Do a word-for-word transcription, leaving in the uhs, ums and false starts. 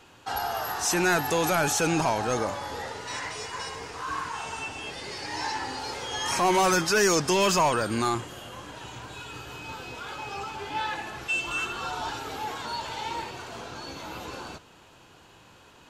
现在都在声讨这个。他妈的，这有多少人呢？